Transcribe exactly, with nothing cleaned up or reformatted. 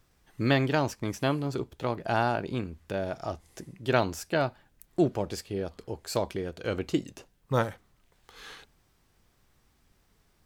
Men granskningsnämndens uppdrag är inte att granska opartiskhet och saklighet över tid. Nej.